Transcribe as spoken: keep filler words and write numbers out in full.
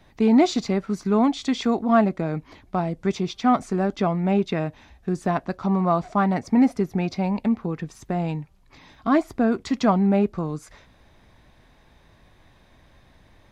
The initiative was launched a short while ago by British Chancellor John Major, who's at the Commonwealth Finance Ministers meeting in Port of Spain. I spoke to John Maples,